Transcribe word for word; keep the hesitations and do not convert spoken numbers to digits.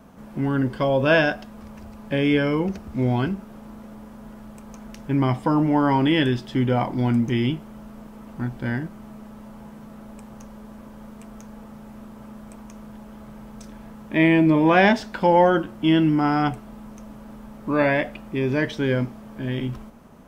And we're going to call that A O one. And my firmware on it is two point one B. Right there. And the last card in my rack is actually a, a